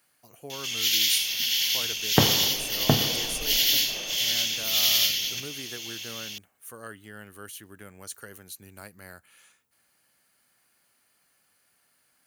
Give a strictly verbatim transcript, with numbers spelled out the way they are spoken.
about horror movies quite a bit on the show, obviously. And uh, the movie that we're doing for our year anniversary, we're doing Wes Craven's New Nightmare.